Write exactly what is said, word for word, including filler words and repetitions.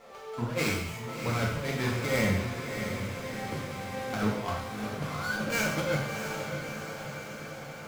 great when I played this game. I lost.